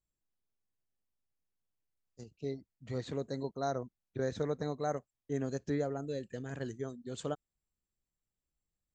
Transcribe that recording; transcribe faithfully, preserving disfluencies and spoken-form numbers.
Es que yo eso lo tengo claro, yo eso lo tengo claro y no te estoy hablando del tema de religión, yo solamente